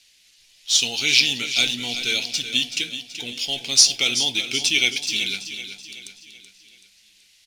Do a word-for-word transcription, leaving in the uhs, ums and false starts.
Son régime alimentaire typique comprend principalement des petits reptiles.